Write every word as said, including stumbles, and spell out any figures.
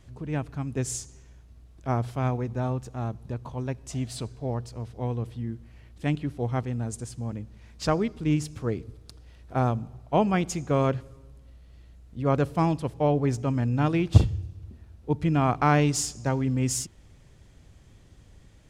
Could he have come this uh, far without uh, the collective support of all of you? Thank you for having us this morning. Shall we please pray? Um, Almighty God, you are the fount of all wisdom and knowledge. Open our eyes that we may see